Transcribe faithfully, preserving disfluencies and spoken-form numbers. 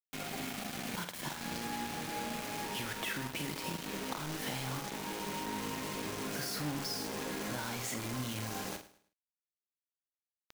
but felt your true beauty unveiled. The source lies in you.